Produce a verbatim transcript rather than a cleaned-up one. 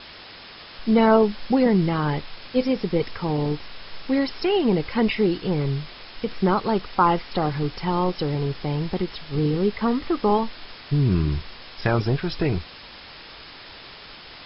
No, we're not. It is a bit cold. We're staying in a country inn. It's not like five-star hotels or anything, but it's really comfortable. Hmm, sounds interesting.